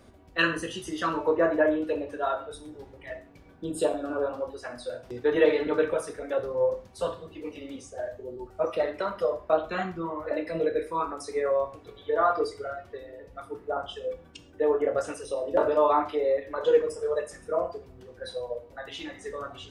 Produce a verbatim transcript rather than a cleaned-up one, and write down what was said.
erano esercizi diciamo copiati da internet, da video su YouTube, che insieme non avevano molto senso. Eh. Devo dire che il mio percorso è cambiato sotto tutti i punti di vista. Eh, ok, intanto partendo, elencando le performance che ho appunto migliorato, sicuramente una full clutch devo dire abbastanza solida, però anche maggiore consapevolezza in front, quindi ho preso una decina di secondi